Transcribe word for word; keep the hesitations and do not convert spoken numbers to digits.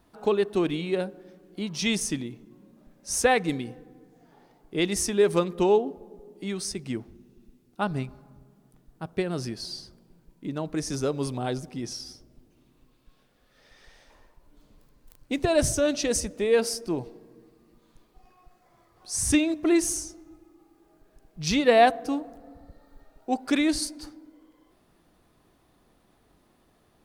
coletoria e disse-lhe: segue-me. Ele se levantou e o seguiu. Amém. Apenas isso. E não precisamos mais do que isso. Interessante esse texto, simples, direto, o Cristo.